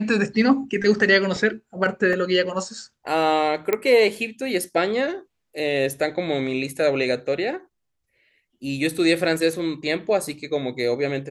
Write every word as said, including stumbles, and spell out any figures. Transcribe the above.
destino que te gustaría conocer, aparte de lo que ya conoces? Ah, creo que Egipto y España eh, están como en mi lista obligatoria. Y yo estudié francés un tiempo, así que como que obviamente